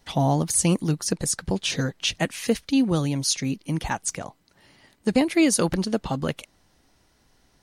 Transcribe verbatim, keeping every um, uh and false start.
hall of Saint Luke's Episcopal Church at fifty William Street in Catskill. The pantry is open to the public